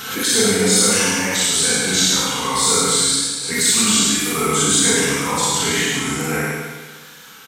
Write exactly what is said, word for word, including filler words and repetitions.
Experience special X percent discount on our services, exclusively for those who schedule a consultation within the day.